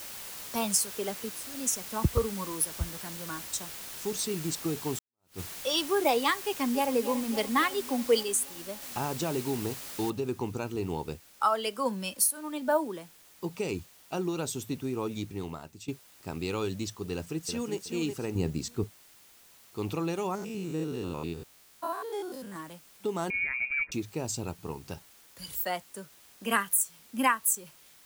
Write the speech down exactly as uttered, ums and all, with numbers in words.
Penso che la frizione sia troppo rumorosa quando cambio marcia. Forse il disco è consumato. E vorrei anche cambiare le gomme invernali con quelle estive. Ha già le gomme o deve comprarle nuove? Ho le gomme, sono nel baule. Ok, allora sostituirò gli pneumatici, cambierò il disco della frizione, della frizione e i freni a disco. Controllerò anche... Domani circa sarà pronta. Perfetto, grazie, grazie.